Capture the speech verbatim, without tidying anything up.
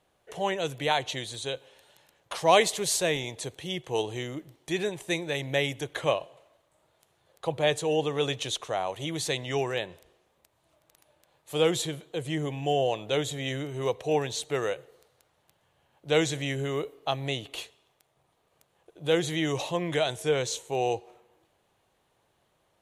point of the Beatitudes is that Christ was saying to people who didn't think they made the cut compared to all the religious crowd, he was saying, you're in. For those of you who mourn, those of you who are poor in spirit, those of you who are meek, those of you who hunger and thirst for